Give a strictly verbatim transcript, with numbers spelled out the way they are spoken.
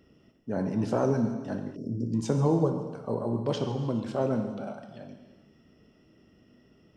يعني إن فعلًا يعني إن الإنسان هو ال أو أو البشر هم اللي فعلًا يعني